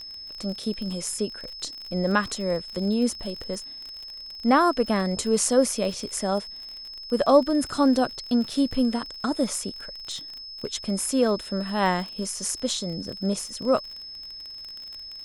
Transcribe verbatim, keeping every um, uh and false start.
and keeping his secret in the matter of the newspapers, now began to associate itself with Alban's conduct in keeping that other secret, which concealed from her his suspicions of Missus Rooke.